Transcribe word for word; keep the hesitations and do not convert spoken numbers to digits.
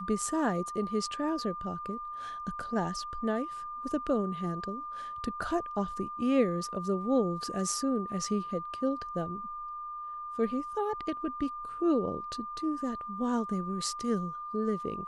Besides, in his trouser pocket, a clasp knife with a bone handle to cut off the ears of the wolves as soon as he had killed them, for he thought it would be cruel to do that while they were still living.